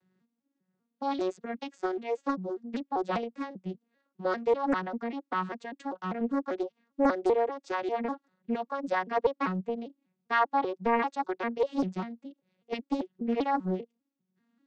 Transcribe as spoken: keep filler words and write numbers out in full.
Police ପ୍ରୋଟେକ୍ସନରେ ସବୁ ଦୀପ ଜାଳିଥାନ୍ତି। ମନ୍ଦିରମାନଙ୍କରେ ପାହାଚଠୁ ଆରମ୍ଭ କରି ମନ୍ଦିରର ଚାରିଆଡ଼ ଲୋକ ଜାଗା ବି ପାଆନ୍ତିନି। ତାପରେ ଦଳା ଚକଟା ବି ହେଇଯାଆନ୍ତି। ଏତେ ଭିଡ଼ ହୁଏ।